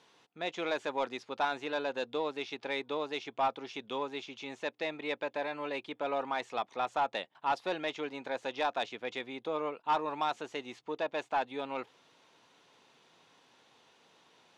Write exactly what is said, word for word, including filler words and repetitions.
Meciurile se vor disputa în zilele de douăzeci și trei, douăzeci și patru și douăzeci și cinci septembrie pe terenul echipelor mai slab clasate. Astfel, meciul dintre Săgeata și F C Viitorul ar urma să se dispute pe stadionul